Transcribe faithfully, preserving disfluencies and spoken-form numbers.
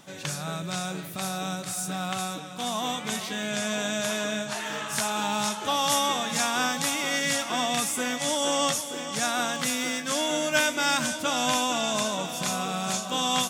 جبل فت سقا بشه، سقا یعنی آسمون، یعنی نور مهتاب، سقا